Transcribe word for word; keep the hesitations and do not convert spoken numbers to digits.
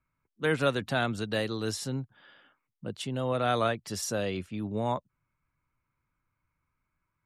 There's other times a day to listen, but you know what I like to say? If you want